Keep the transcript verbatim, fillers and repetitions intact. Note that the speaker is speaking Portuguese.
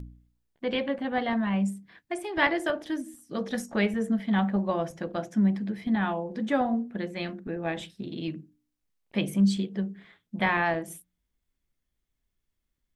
Daria para trabalhar mais. Mas tem várias outras, outras coisas no final que eu gosto. Eu gosto muito do final do John, por exemplo. Eu acho que fez sentido. Das